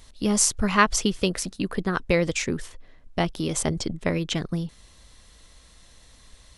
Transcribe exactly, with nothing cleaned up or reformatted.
Yes, perhaps he thinks you could not bear the truth, Becky assented very gently.